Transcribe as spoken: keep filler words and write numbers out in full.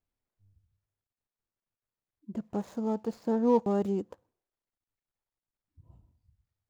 Да пошла ты, сорока, говорит.